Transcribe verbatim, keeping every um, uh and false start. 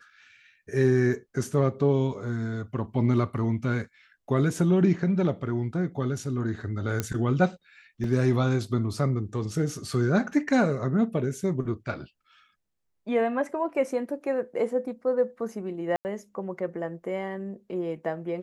Eh, este vato eh, propone la pregunta de ¿cuál es el origen de la pregunta de cuál es el origen de la desigualdad? Y de ahí va desmenuzando. Entonces, su didáctica a mí me parece brutal. Y además como que siento que ese tipo de posibilidades como que plantean eh, también